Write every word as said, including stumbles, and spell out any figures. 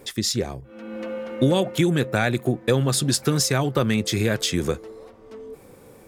artificial. O alquil metálico é uma substância altamente reativa.